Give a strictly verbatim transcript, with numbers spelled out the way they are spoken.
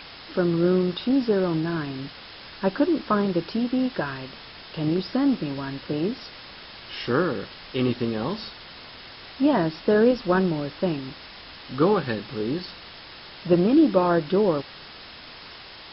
From room two oh nine. I couldn't find the T V guide. Can you send me one, please? Sure. Anything else? Yes, there is one more thing. Go ahead, please. The minibar door